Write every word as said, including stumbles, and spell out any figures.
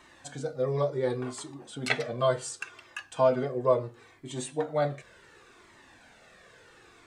because they're all at the ends, so we can get a nice tidy little run. It's just when